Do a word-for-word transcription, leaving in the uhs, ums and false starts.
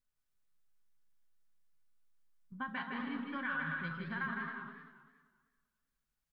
Vabbè, un ristorante ci sarà?